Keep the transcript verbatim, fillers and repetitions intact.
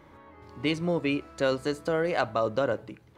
This movie tells the story about Dorothy,